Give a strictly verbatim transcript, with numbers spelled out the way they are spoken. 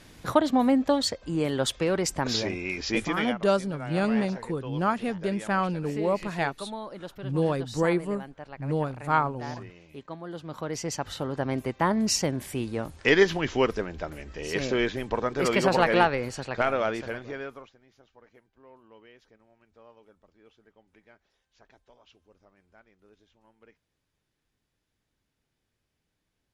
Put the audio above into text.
Mejores momentos y en los peores también. Sí, sí, if a dozen of young men could not have been found in the world, perhaps, nor a braver, nor a viler one. Y como en los mejores es absolutamente tan sencillo. Eres muy fuerte mentalmente. Sí. Esto es importante. Es lo que esa es la clave. Esa es la claro, clave, a diferencia de otros tenistas, por ejemplo, lo ves que en un momento dado que el partido se le complica, saca toda su fuerza mental y entonces es un hombre